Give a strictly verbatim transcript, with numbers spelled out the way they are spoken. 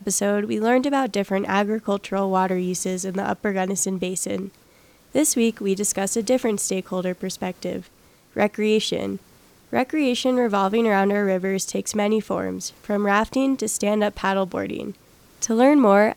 episode, we learned about different agricultural water uses in the Upper Gunnison Basin. This week, we discuss a different stakeholder perspective, recreation. Recreation revolving around our rivers takes many forms, from rafting to stand-up paddleboarding. To learn more,